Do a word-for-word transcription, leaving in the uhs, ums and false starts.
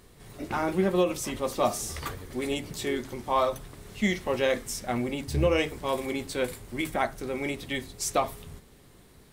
And we have a lot of C plus plus. We need to compile huge projects, and we need to not only compile them, we need to refactor them, we need to do stuff